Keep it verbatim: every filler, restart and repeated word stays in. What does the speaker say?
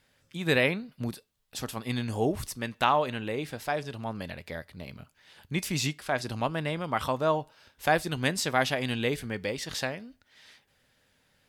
Iedereen moet soort van in hun hoofd, mentaal in hun leven, vijfentwintig man mee naar de kerk nemen. Niet fysiek vijfentwintig man meenemen, maar gewoon wel vijfentwintig mensen waar zij in hun leven mee bezig zijn.